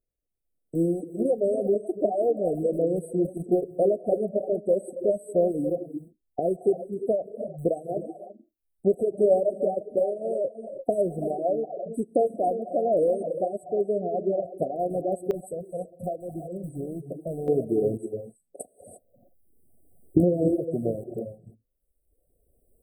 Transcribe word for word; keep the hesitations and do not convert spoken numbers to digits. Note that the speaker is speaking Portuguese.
E minha mãe é muito calma, minha mãe assim, tipo, ela sabe para qualquer situação, né? Aí você fica bravo, porque tem hora que até faz mal, que tão calma que ela é, faz coisa errada e ela calma, dá as coisas ela calma do mesmo jeito, tá falando, meu Deus. Não é isso, né?